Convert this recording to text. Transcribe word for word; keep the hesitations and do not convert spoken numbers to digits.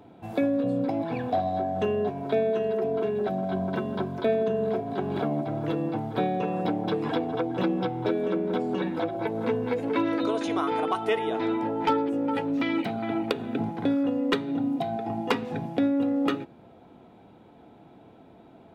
Cosa ci manca? La batteria.